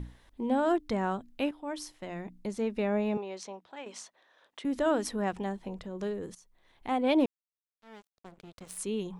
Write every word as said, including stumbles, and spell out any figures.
No doubt a horse fair is a very amusing place to those who have nothing to lose. At any rate, there is plenty to see.